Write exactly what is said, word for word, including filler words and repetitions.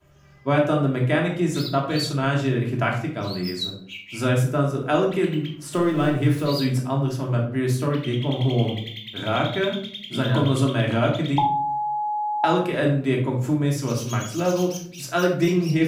Wat dan de mechanic is dat dat personage gedachten kan lezen. Dus daar zit dan zo, elke storyline heeft wel zoiets anders, van bij Prehistoric, die kon gewoon ruiken. Dus dan ja. konden ze mij ruiken. Die, elke, en die kung fu meester was max level. Dus elk ding heeft